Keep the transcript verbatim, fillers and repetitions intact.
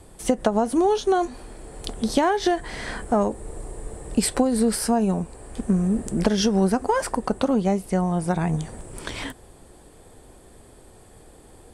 Это возможно. Я же э, использую свою э, дрожжевую закваску, которую я сделала заранее.